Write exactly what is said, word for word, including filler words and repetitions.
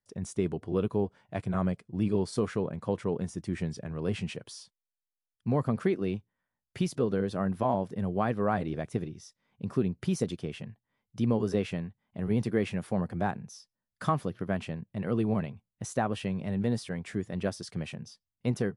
and stable political, economic, legal, social, and cultural institutions and relationships. More concretely, peace builders are involved in a wide variety of activities, including peace education, demobilization and reintegration of former combatants, conflict prevention and early warning, establishing and administering truth and justice commissions, inter